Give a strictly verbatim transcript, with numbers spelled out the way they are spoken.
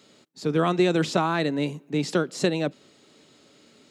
So they're on the other side, and they, they start setting up